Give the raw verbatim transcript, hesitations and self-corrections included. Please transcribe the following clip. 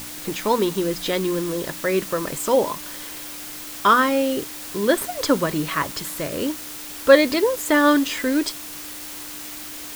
control me. He was genuinely afraid for my soul. I listened to what he had to say, but it didn't sound true to